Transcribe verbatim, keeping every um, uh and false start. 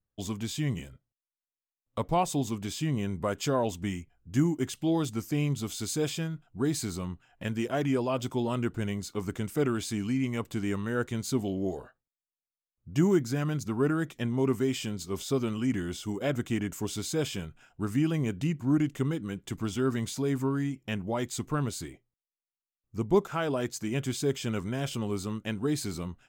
of Disunion. Apostles of Disunion by Charles B. Dew explores the themes of secession, racism, and the ideological underpinnings of the Confederacy leading up to the American Civil War. Dew examines the rhetoric and motivations of Southern leaders who advocated for secession, revealing a deep-rooted commitment to preserving slavery and white supremacy. The book highlights the intersection of nationalism and racism,